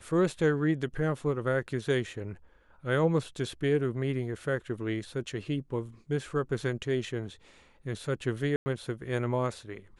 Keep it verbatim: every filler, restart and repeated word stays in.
First I read the pamphlet of accusation. I almost despaired of meeting effectively such a heap of misrepresentations and such a vehemence of animosity.